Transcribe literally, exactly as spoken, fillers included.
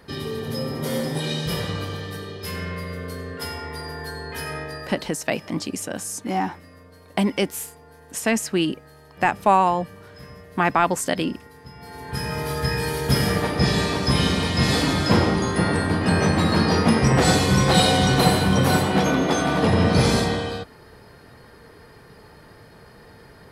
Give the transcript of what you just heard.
Put his faith in Jesus. Yeah. And it's so sweet. That fall, my Bible study,